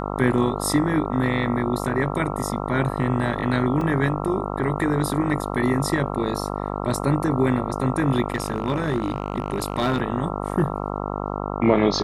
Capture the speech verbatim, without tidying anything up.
pero sí me, me, me gustaría participar en, a- en algún evento. Creo que debe ser una experiencia pues bastante buena, bastante enriquecedora y, y pues padre, ¿no? Bueno,